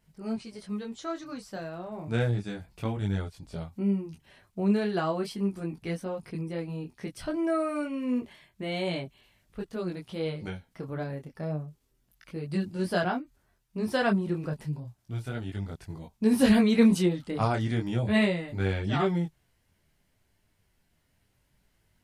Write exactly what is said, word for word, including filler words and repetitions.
동영씨 이제 점점 추워지고 있어요. 네, 이제 겨울이네요, 진짜. 음, 오늘 나오신 분께서 굉장히 그 첫눈에 보통 이렇게 네. 그 뭐라 해야 될까요? 그 눈, 눈사람? 눈사람 이름 같은 거. 눈사람 이름 같은 거. 눈사람 이름 지을 때. 아, 이름이요? 네. 네, 이름이